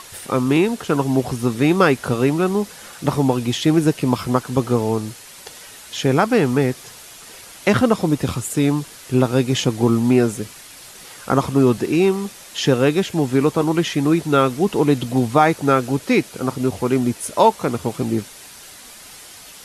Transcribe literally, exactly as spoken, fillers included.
לפעמים כשאנחנו מוחזבים מהעיקרים לנו, אנחנו מרגישים את זה כמחנק בגרון. שאלה באמת, איך אנחנו מתייחסים לרגש הגולמי הזה? אנחנו יודעים שרגש מוביל אותנו לשינוי התנהגות או לתגובה התנהגותית. אנחנו יכולים לצעוק, אנחנו יכולים